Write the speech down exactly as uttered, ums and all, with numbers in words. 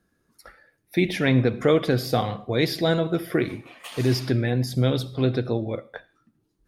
Featuring the protest song "Wasteland of the Free", it is Dement's most political work.